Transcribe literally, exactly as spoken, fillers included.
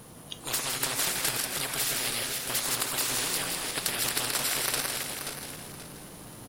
Непонимание, это результат конфликта.